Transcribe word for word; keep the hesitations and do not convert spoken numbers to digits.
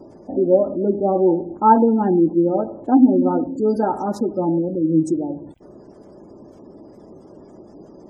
ဒီတော့လောက်ကြဖို့အားလုံးကနေပြီးတော့တောင်းနိုင်တော့စ조사အားထုတ်ကောင်းမယ်လို့ယုံကြည်ပါတယ်